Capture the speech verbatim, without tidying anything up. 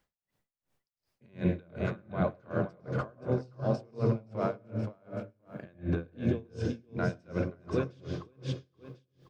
And uh, wild cards, the Cardinals also eleven and five, and the Eagles nine and seven, clinched, clinched, clinched.